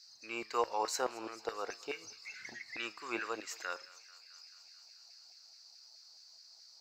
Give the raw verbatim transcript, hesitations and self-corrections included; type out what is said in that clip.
నీతో అవసరం ఉన్నంత వరకే నీకు విలువనిస్తారు.